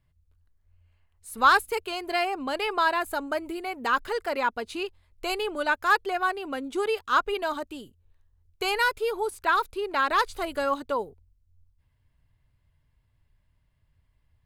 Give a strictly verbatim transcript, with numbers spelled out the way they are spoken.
સ્વાસ્થ્ય કેન્દ્રએ મને મારા સંબંધીને દાખલ કર્યા પછી તેની મુલાકાત લેવાની મંજૂરી આપી ન હતી, તેનાથી હું સ્ટાફથી નારાજ થઈ ગયો હતો.